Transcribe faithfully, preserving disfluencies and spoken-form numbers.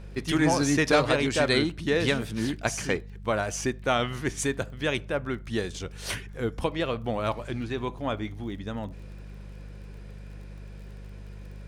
Et tous les auditeurs Radio Judaïque, bienvenue à Cré. Voilà, c'est un, c'est un véritable piège. Euh, première, bon, alors nous évoquons avec vous évidemment